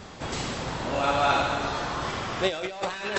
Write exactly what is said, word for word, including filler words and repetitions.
好啊，你有有限啊。